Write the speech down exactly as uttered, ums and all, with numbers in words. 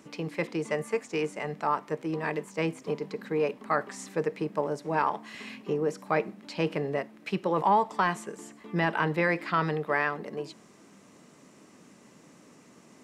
nineteen fifties and sixties and thought that the United States needed to create parks for the people as well. He was quite taken that people of all classes met on very common ground in these